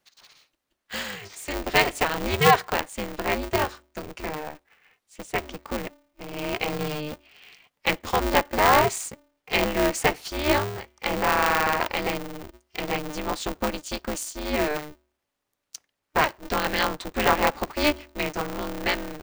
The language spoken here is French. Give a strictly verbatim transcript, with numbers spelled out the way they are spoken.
C'est une vraie, c'est un leader, quoi. C'est une vraie leader. Donc, euh, c'est ça qui est cool. Et elle est, elle prend de la place, elle euh, s'affirme, elle a, elle a une, elle a une dimension politique aussi, euh, pas dans la manière dont on peut la réapproprier, mais dans le monde même